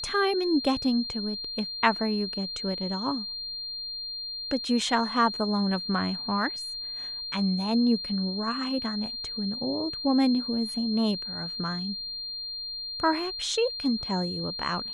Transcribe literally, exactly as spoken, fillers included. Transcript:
time in getting to it, if ever you get to it at all. But you shall have the loan of my horse, and then you can ride on it to an old woman who is a neighbor of mine. Perhaps she can tell you about